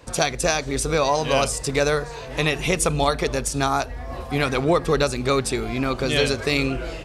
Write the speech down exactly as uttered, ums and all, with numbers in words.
Attack Attack, Beer Seville, all of yeah. us together, and it hits a market that's not, you know, that Warped Tour doesn't go to, you know, because yeah. there's a thing